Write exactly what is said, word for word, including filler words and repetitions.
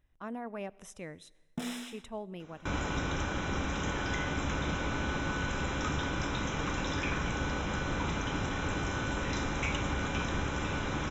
On our way up the stairs, she told me what happened.